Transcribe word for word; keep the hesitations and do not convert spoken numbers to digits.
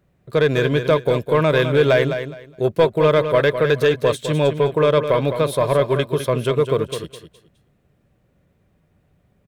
করে ନିର୍ମିତ Konkan railway line ଉପକୂଳର କଡ଼େ କଡ଼େ ଯାଇ ପଶ୍ଚିମ ଉପକୂଳର ପ୍ରମୁଖ ସହରଗୁଡ଼ିକୁ ସଂଯୋଗ କରୁଛି।